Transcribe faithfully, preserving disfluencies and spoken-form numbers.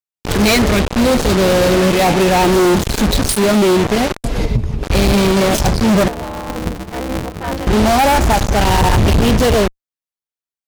Dentro il chiuso lo, lo riapriranno successivamente e aggiungeranno un'ora fatta redigere